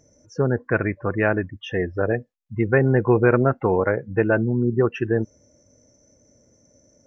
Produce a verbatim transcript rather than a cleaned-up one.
Zone territoriale di Cesare, divenne governatore della Numidia occidentale.